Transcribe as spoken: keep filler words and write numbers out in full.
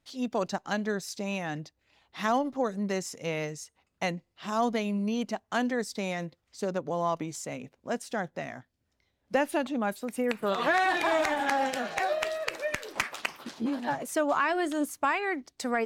people to understand how important this is and how they need to understand so that we'll all be safe. Let's start there. That's not too much. Let's hear it for uh, So I was inspired to write